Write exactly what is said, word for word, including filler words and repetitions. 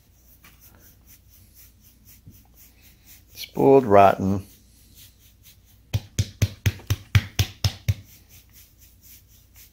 Spoiled rotten.